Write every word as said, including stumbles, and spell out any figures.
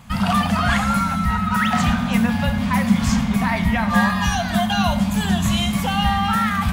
今年的分开旅行不太一样哦。